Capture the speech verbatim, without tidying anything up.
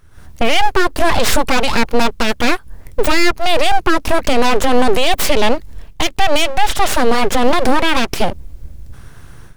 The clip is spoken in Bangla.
ঋণপত্র ইস্যুকারী আপনার টাকা যা আপনি ঋণপত্র কেনার জন্য দিয়েছিলেন একটি নির্দিষ্ট সময়ের জন্য ধরে রাখে।